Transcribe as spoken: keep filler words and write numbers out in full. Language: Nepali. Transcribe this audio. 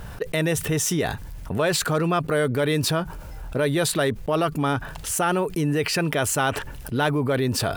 एनेस्थेसिया वयस्कहरूमा प्रयोग गरिन्छ र यसलाई पलकमा सानो इन्जेक्सनका साथ लागू गरिन्छ।